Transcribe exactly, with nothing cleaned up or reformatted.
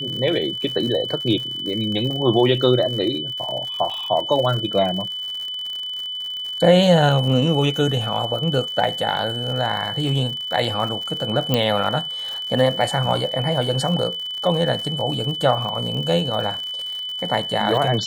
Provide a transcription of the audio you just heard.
nếu vậy cái tỷ lệ thất nghiệp những người vô gia cư thì anh nghĩ họ họ họ có công ăn việc làm không? Cái uh, những người vô gia cư thì họ vẫn được tài trợ, là thí dụ như tại vì họ thuộc cái tầng lớp nghèo nào đó, cho nên tại sao họ em thấy họ vẫn sống được, có nghĩa là chính phủ vẫn cho họ những cái gọi là cái tài trợ. Gói an